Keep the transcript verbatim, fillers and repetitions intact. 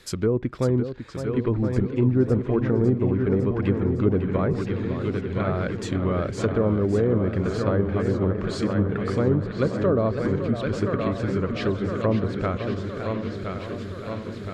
Disability claims, people who've been injured, unfortunately, but we've been able to give them good advice uh, to uh, set their on their way, and they can decide how they want to proceed with their claims. Let's start off with a few specific cases that I've chosen from this passage.